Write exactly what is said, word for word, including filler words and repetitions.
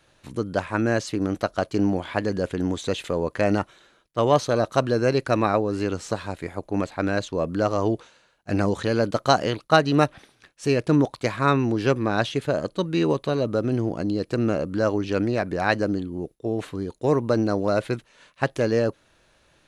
ضد حماس في منطقة محددة في المستشفى، وكان تواصل قبل ذلك مع وزير الصحة في حكومة حماس وأبلغه أنه خلال الدقائق القادمة سيتم اقتحام مجمع الشفاء الطبي، وطلب منه أن يتم إبلاغ الجميع بعدم الوقوف قرب النوافذ حتى لا